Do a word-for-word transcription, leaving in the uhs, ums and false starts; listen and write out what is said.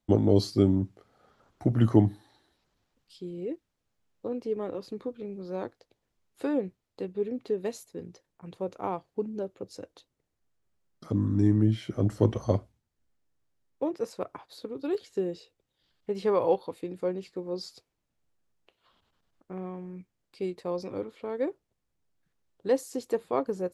Mann aus dem Publikum. Okay. Und jemand aus dem Publikum sagt, Föhn, der berühmte Westwind. Antwort A, hundert Prozent. Dann nehme ich Antwort A. Und es war absolut richtig. Hätte ich aber auch auf jeden Fall nicht gewusst. Ähm, okay, die tausend-Euro-Frage. Lässt sich der Vorgesetzte